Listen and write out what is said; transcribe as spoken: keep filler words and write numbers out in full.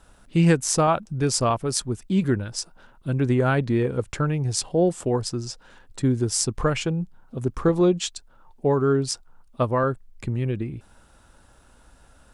He had sought this office with eagerness, under the idea of turning his whole forces to the suppression of the privileged orders of our community.